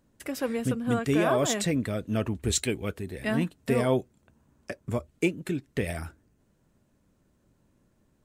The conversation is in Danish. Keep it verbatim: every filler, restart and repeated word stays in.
som jeg sådan men, havde men det jeg også med. tænker, når du beskriver det der, ja, ikke? det jo. er jo, hvor enkelt det er